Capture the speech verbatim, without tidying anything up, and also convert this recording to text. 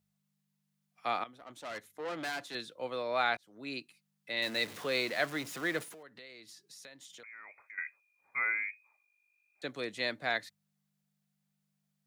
Uh, I'm I'm sorry, four matches over the last week, and they've played every three to four days since July. Simply a jam-packed